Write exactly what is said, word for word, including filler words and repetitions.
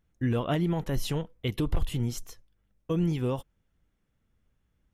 Leur alimentation est opportuniste, omnivore.